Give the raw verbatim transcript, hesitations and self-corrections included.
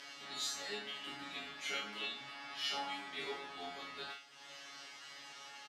his head to begin trembling, showing the old woman that